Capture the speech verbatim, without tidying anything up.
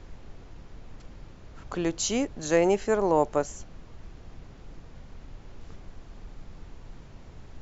включи дженнифер лопес